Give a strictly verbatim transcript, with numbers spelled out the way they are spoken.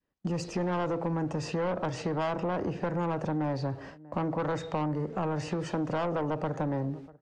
Gestionar la documentació, arxivar-la i fer-ne la tramesa, quan correspongui, a l'Arxiu Central del Departament.